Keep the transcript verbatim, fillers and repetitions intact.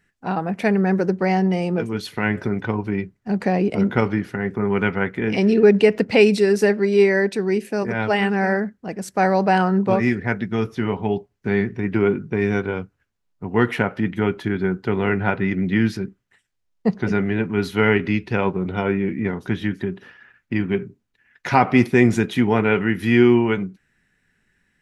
Um, I'm trying to remember the brand name. It was Franklin Covey. Okay. And, Covey, Franklin, whatever I could. And you would get the pages every year to refill yeah. the planner, like a spiral bound book. Well, you had to go through a whole, they, they do it. They had a, a workshop you'd go to, to to learn how to even use it. Because I mean, it was very detailed on how you, you know, because you could, you could copy things that you want to review and